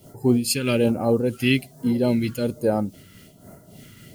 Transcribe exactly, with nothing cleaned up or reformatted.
Judizialaren aurretik iraun bitartean.